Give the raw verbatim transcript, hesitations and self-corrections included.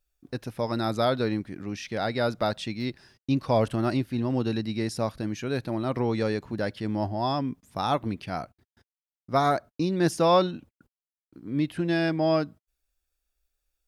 اتفاق نظر داریم که روش که اگه از بچگی این کارتونا این فیلم‌ها مدل دیگه ساخته می‌شد احتمالاً رویای کودکی ماها هم فرق می‌کرد. و این مثال میتونه ما